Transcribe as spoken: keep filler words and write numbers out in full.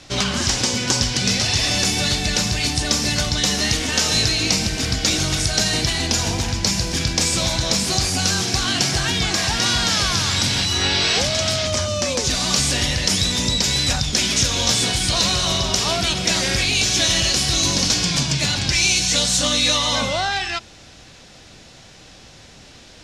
Soy yo.